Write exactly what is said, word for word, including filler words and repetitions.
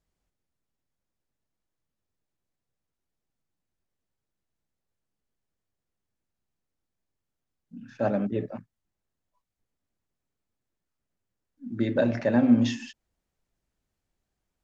فعلا بيبقى بيبقى الكلام مش